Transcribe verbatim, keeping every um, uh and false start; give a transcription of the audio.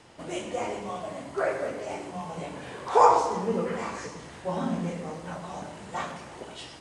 Big Daddy Mom and them, Great Great Daddy Mom and them, crossed the middle class. Well, honey, they wrote now called black boys.